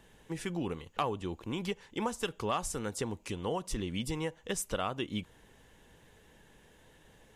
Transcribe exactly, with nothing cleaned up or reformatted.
фигурами, аудиокниги и мастер-классы на тему кино, телевидения, эстрады и